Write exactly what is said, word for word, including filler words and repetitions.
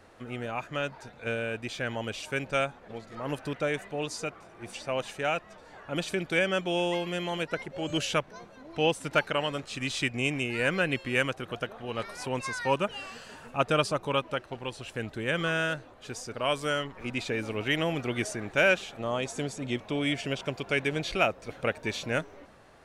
Imię Ahmed. Dzisiaj mamy święta muzułmanów tutaj w Polsce i w cały świat. A my świętujemy, bo my mamy taki pół dłuższa posty, tak Ramadan trzydzieści dni, nie jemy, nie pijemy, tylko tak było na słońce wschoda. A teraz akurat tak po prostu świętujemy, wszyscy razem i dzisiaj z rodziną, drugi syn też. No i jestem z Egiptu i już mieszkam tutaj dziewięć lat praktycznie.